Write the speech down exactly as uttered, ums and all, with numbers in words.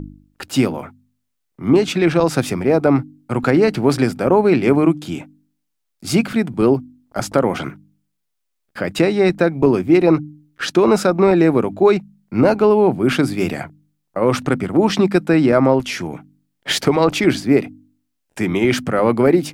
к телу. Меч лежал совсем рядом, рукоять возле здоровой левой руки. Зигфрид был осторожен. Хотя я и так был уверен, что он и с одной левой рукой на голову выше зверя. А уж про первушника-то я молчу. Что молчишь, зверь? Ты имеешь право говорить.